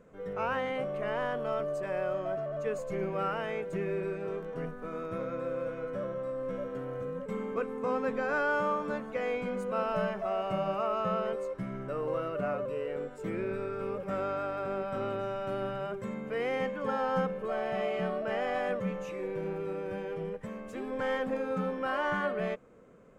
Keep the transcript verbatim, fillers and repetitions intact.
I cannot tell just who I do prefer, but for the girl that gains my heart, the world I'll give to her. Fiddler, play a merry tune to men who marry.